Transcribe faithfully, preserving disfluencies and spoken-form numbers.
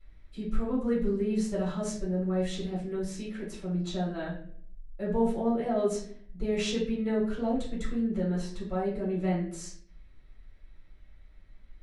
He probably believes that a husband and wife should have no secrets from each other. Above all else, there should be no cloud between them as to bygone events.